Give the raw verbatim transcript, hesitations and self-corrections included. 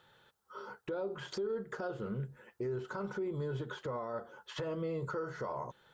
Doug's third cousin is country music star Sammy Kershaw.